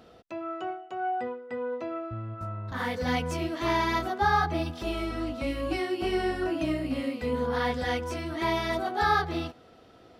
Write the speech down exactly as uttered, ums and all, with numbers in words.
I'd like to have a barbecue, you, you, you, you, you, you. I'd like to have a barbecue.